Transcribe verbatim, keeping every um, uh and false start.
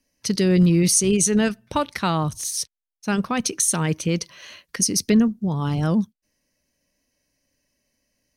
to do a new season of podcasts. So I'm quite excited because it's been a while.